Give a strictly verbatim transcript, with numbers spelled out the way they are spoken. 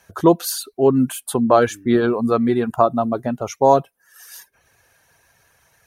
Clubs und zum Beispiel unser Medienpartner Magenta Sport.